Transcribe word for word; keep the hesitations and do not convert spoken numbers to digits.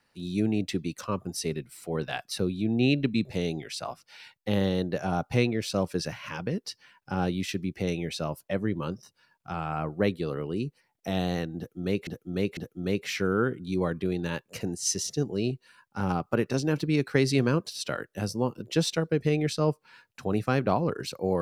you need to be compensated for that. So you need to be paying yourself, and uh, paying yourself is a habit. Uh, you should be paying yourself every month, uh, regularly, and make make make sure you are doing that consistently. Uh, but it doesn't have to be a crazy amount to start. As long, just start by paying yourself twenty-five dollars or